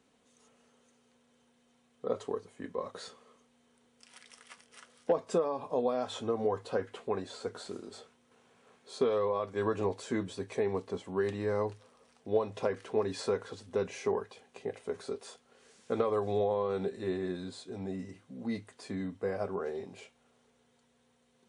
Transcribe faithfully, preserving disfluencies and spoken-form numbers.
That's worth a few bucks. But uh, alas, no more Type twenty-sixes. So out of the original tubes that came with this radio, one Type twenty-six is dead short. Can't fix it. Another one is in the weak to bad range.